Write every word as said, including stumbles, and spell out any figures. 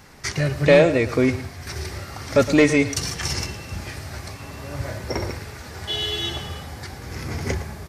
Tail देखो ही पतली सी।